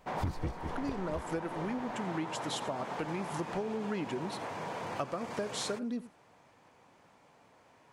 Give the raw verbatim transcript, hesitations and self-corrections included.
Quickly enough that if we were to reach the spot beneath the polar regions, about that seventy